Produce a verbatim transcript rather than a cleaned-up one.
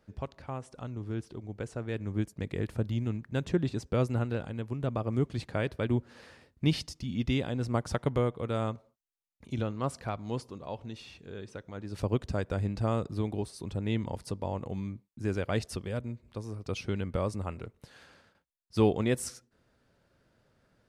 Podcast an, du willst irgendwo besser werden, du willst mehr Geld verdienen und natürlich ist Börsenhandel eine wunderbare Möglichkeit, weil du nicht die Idee eines Mark Zuckerberg oder Elon Musk haben musst und auch nicht, ich sag mal, diese Verrücktheit dahinter, so ein großes Unternehmen aufzubauen, um sehr, sehr reich zu werden. Das ist halt das Schöne im Börsenhandel. So, und jetzt